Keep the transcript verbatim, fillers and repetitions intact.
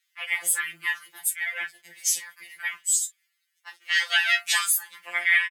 My name is Natalie Metzger, I'm the producer of Green Across. I'm Natalie, I'm Jocelyn, and Borger.